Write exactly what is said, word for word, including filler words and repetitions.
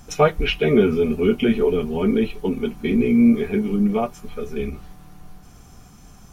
Zweig und Stängel sind rötlich oder bräunlich und mit wenigen hellgrünen Warzen versehen.